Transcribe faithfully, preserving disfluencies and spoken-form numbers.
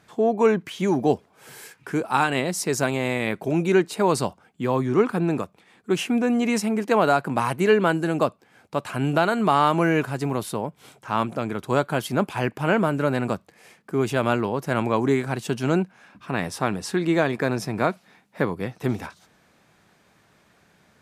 속을 비우고 그 안에 세상의 공기를 채워서 여유를 갖는 것, 그리고 힘든 일이 생길 때마다 그 마디를 만드는 것, 더 단단한 마음을 가짐으로써 다음 단계로 도약할 수 있는 발판을 만들어내는 것, 그것이야말로 대나무가 우리에게 가르쳐주는 하나의 삶의 슬기가 아닐까 하는 생각 해보게 됩니다.